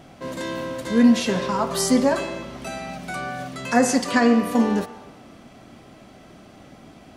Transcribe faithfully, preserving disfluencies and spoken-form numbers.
Wünsche Harpsitter, as it came from the